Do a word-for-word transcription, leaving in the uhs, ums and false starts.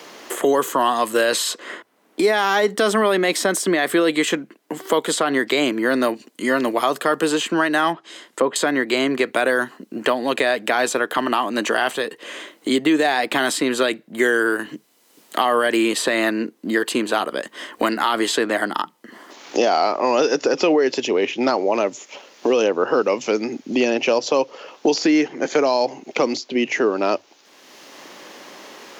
forefront of this. Yeah, it doesn't really make sense to me. I feel like you should focus on your game. You're in the you're in the wild card position right now. Focus on your game, get better. Don't look at guys that are coming out in the draft. It you do that, it kind of seems like you're already saying your team's out of it, when obviously they're not. Yeah, I don't know. It's it's a weird situation. Not one I've really ever heard of in the N H L. So we'll see if it all comes to be true or not.